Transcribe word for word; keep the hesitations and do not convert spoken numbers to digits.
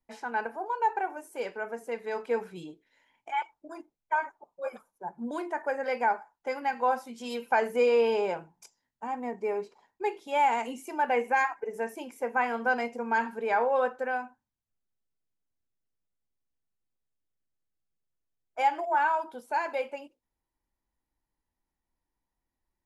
apaixonada. Vou mandar para você, para você ver o que eu vi. É muita coisa, muita coisa legal. Tem um negócio de fazer. Ai, meu Deus. Como é que é? Em cima das árvores, assim, que você vai andando entre uma árvore e a outra. É no alto, sabe? Aí tem.